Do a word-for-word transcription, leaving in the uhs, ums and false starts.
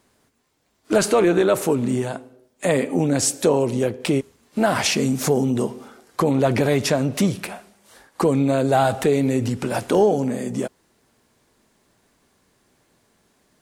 La storia della follia è una storia che nasce in fondo con la Grecia antica, con la Atene di Platone, di